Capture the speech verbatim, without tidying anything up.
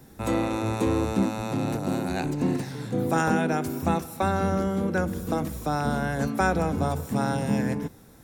Fa da fa fa da fa fa fa da fa fa.